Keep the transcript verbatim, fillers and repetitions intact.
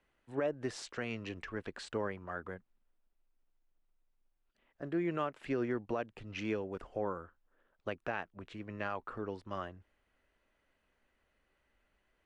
read this strange and terrific story, Margaret? And do you not feel your blood congeal with horror, like that which even now curdles mine?